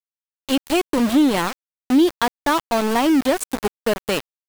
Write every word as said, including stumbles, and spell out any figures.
इथे तुम्ही या, मी आत्ता ऑनलाईन जस्ट बुक करते.